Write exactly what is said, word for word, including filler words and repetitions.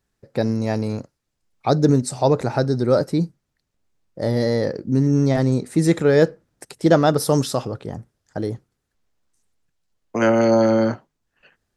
كان يعني حد من صحابك لحد دلوقتي، آه، من يعني في ذكريات كتيرة معاه، بس هو مش صاحبك يعني حاليا. آه